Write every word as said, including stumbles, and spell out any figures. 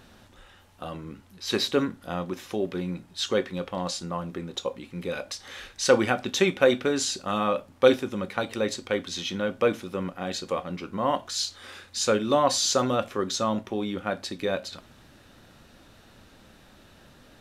um, system, uh, with four being scraping a pass and nine being the top you can get. So we have the two papers, uh, both of them are calculated papers, as you know, both of them out of one hundred marks. So last summer, for example, you had to get